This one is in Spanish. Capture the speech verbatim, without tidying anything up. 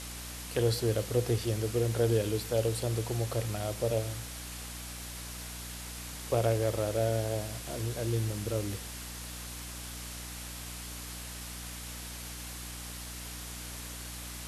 que lo estuviera protegiendo, pero en realidad lo estaba usando como carnada para para agarrar a, al, al innombrable.